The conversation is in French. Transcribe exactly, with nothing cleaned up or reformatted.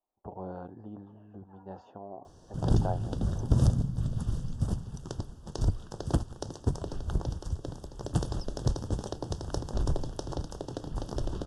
pour euh, l'illumination Entertainment.